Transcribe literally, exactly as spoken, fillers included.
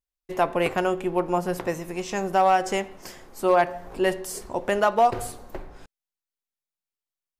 তারপরে এখানেও কিবোর্ড মাউসের স্পেসিফিকেশনস দেওয়া আছে। So let's open the box.